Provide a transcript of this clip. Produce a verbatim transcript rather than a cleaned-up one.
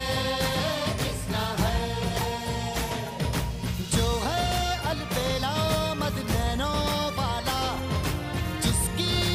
जो है अलबेला मदनैनो